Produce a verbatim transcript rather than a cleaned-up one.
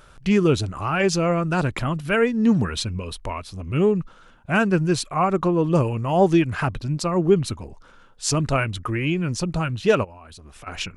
Dealers in eyes are on that account very numerous in most parts of the moon, and in this article alone all the inhabitants are whimsical. Sometimes green and sometimes yellow eyes are the fashion.